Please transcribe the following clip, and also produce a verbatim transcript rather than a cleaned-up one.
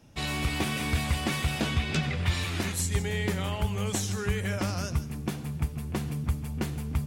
You see me on the street,